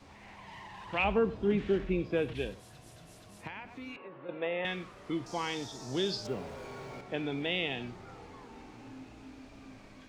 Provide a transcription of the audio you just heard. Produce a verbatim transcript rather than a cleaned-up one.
Proverbs three thirteen says this, happy is the man who finds wisdom and the man